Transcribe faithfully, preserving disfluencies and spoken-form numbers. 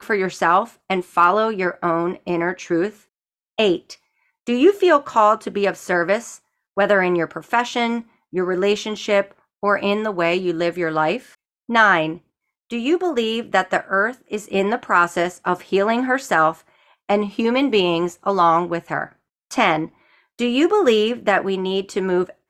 for yourself and follow your own inner truth? Eight, do you feel called to be of service, whether in your profession, your relationship, or in the way you live your life? Nine, do you believe that the earth is in the process of healing herself and human beings along with her? Ten, do you believe that we need to move